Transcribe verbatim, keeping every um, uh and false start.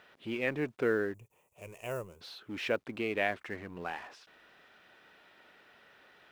He entered third, and Aramis, who shut the gate after him, last.